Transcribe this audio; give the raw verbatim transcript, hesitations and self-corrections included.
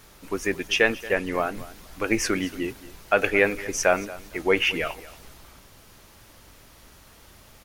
Composé de Chen Tianyuan, Brice Ollivier, Adrian Crissan et Wei Xiao.